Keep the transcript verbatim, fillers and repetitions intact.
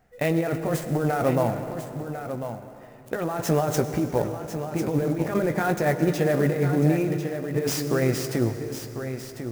And yet, of course, we're not alone. Of course, we're not alone. There are lots and lots of people, people that we come into contact each and every day who need this grace too.